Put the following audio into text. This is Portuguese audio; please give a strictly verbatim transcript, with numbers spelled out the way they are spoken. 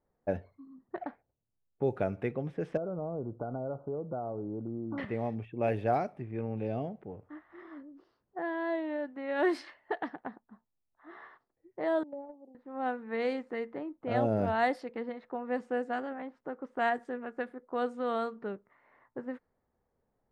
É. Pô, cara, não tem como ser sério, não. Ele tá na era feudal e ele tem uma mochila jato e vira um leão, pô. Ai, meu Deus. Eu lembro de uma vez, aí tem tempo, eu Ah, acho, que a gente conversou exatamente de Tokusatsu e você ficou zoando. Você